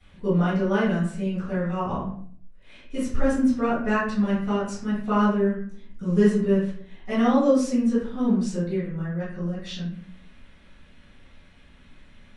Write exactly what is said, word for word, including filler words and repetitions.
Will my delight on seeing Clerval. His presence brought back to my thoughts my father, Elizabeth, and all those scenes of home so dear to my recollection.